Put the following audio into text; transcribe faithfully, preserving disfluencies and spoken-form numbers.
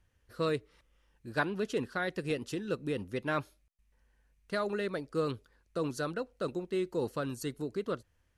khơi gắn với triển khai thực hiện chiến lược biển Việt Nam. Theo ông Lê Mạnh Cường, Tổng Giám đốc Tổng Công ty Cổ phần Dịch vụ Kỹ thuật